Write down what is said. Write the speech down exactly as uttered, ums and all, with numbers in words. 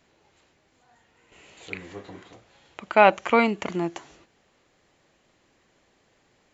пока открой интернет